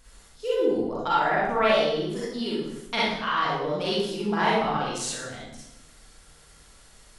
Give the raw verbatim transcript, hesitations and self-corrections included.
You are a brave youth, and I will make you my body servant."